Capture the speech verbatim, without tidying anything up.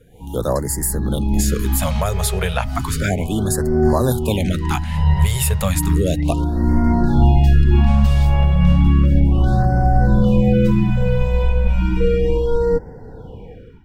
jota oli siis semmoinen, se, se on maailman suurin läppä, koska hän on viimeiset valehtelematta viisitoista vuotta